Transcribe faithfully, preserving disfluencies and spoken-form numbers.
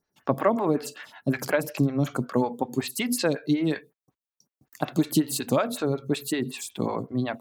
попробовать. Это как раз-таки немножко про попуститься и отпустить ситуацию, отпустить, что меня